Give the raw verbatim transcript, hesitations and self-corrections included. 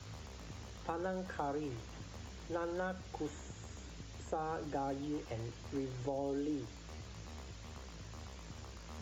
Panang Curry, Nanakusa Gayu and Ravioli.